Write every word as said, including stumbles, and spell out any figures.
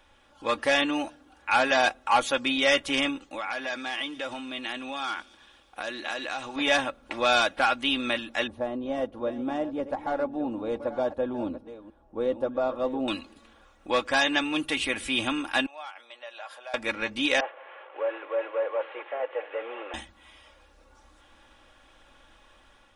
وكانوا على عصبياتهم وعلى ما عندهم من أنواع الأهوية وتعظيم الفانيات والمال يتحاربون ويتقاتلون ويتباغضون، وكان منتشر فيهم أنواع من الأخلاق الرديئة والصفات الذميمة.